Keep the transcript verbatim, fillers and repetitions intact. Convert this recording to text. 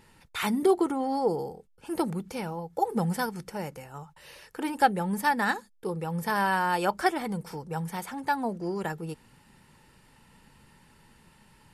단독으로 행동 못해요. 꼭 명사가 붙어야 돼요. 그러니까 명사나 또 명사 역할을 하는 구, 명사 상당어구라고 얘기합니다.